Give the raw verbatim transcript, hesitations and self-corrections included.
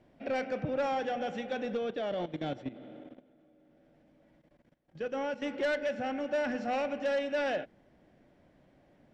Truck पूरा आ जाता सी, कदी दो चार आउंदियां सी। जदों असीं कहा कि सानू तां हिसाब चाहिदा है,